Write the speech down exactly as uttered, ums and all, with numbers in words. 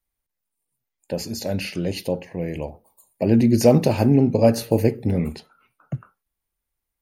Das ist ein schlechter Trailer, weil er die gesamte Handlung bereits vorwegnimmt.